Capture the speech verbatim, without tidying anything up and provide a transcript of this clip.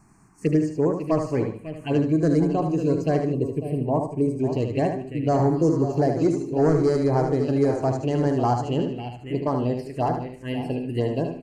CIBIL score first rate. I will give the link of this website in the description box. Please do check that. The home page looks like this. Over here you have to enter your first name and last name. Click on let's start and select the gender.